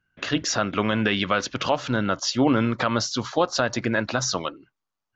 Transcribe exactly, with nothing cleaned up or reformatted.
Kriegshandlungen der jeweils betroffenen Nationen kam es zu vorzeitigen Entlassungen.